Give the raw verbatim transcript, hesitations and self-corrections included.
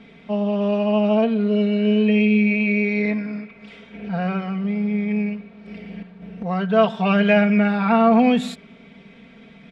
الضالين آمين. ودخل معه